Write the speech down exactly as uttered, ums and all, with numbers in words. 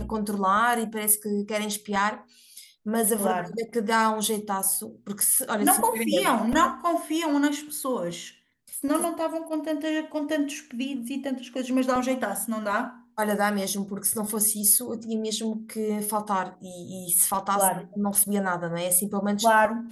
controlar e parece que querem espiar, mas a Claro. verdade é que dá um jeitaço, porque se, olha, Não sinceramente, confiam, não confiam nas pessoas. Senão não estavam com, tanta- com tantos pedidos e tantas coisas, mas dá um jeitaço, não dá? olha, dá mesmo, porque se não fosse isso, eu tinha mesmo que faltar, e, e se faltasse, Claro, não recebia nada, não é? Assim, pelo menos claro.